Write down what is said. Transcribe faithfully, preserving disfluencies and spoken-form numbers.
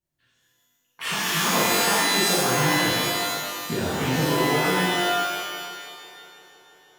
How? How did this ever happen? Did I bring her to the water?